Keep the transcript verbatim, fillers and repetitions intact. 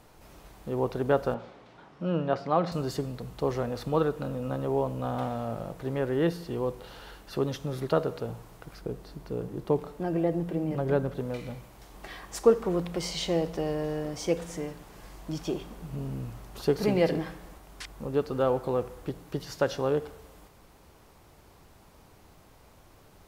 И вот ребята ну, не останавливаются на достигнутом, тоже они смотрят на, на него, на примеры есть. И вот сегодняшний результат это, как сказать, это итог. Наглядный пример. Наглядный да? пример, да. Сколько вот посещает э, секции детей? Секции примерно? Детей, ну, где-то, да, около пятисот человек.